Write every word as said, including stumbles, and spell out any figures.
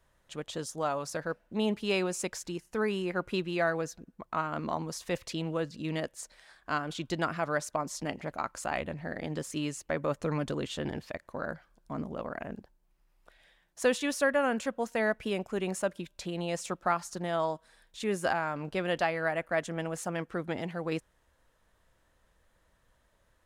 which is low. So her mean P A was sixty-three. Her P V R was um, almost fifteen Wood units. Um, she did not have a response to nitric oxide, and her indices by both thermodilution and F I C were on the lower end. So she was started on triple therapy, including subcutaneous treprostinil. She was um, given a diuretic regimen with some improvement in her waist.